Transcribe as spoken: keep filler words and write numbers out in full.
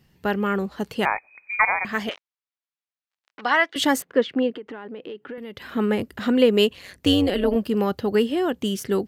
परमाणु हथियार रहा है। भारत प्रशासित कश्मीर के त्राल में एक ग्रेनेड हमले में तीन लोगों की मौत हो गई है और तीस लोग